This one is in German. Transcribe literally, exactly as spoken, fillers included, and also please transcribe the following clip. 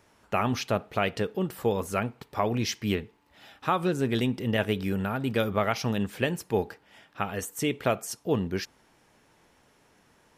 Darmstadt-Pleite und vor Sankt Pauli-Spiel. Havelse gelingt in der Regionalliga Überraschung in Flensburg. H S C-Platz unbestimmt.